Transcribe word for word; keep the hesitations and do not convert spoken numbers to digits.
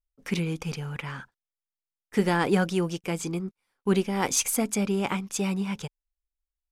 그를 데려오라. 그가 여기 오기까지는 우리가 식사자리에 앉지 아니하겠다.